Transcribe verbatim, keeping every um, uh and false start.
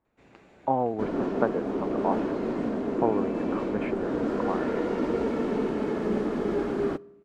All were suspended from the office following the Commissioner's decline.